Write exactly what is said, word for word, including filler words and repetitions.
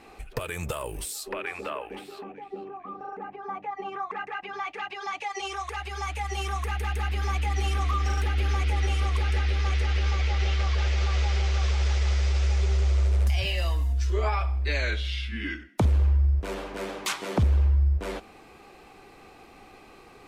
Parendaus. Parendaus. Drop you like a needle. Drop, drop you like, drop you like a needle. Drop you like a needle. Drop, drop, drop you like a needle. Drop you like a needle. Drop, drop you like, drop you like a needle. Ayo, drop that shit.